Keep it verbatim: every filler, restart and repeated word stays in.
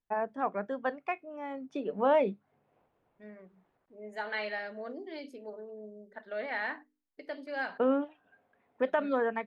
À, hoặc là tư vấn cách trị với. Ừ. Dạo này là muốn chị mụn thật lối hả? Quyết tâm chưa? Ừ, quyết tâm Ừ. rồi, giờ này